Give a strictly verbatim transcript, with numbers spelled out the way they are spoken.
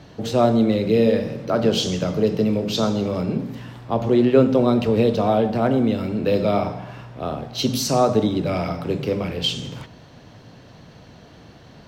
목사님에게 따졌습니다. 그랬더니 목사님은 앞으로 일 년 동안 교회 잘 다니면 내가 집사들이다 그렇게 말했습니다.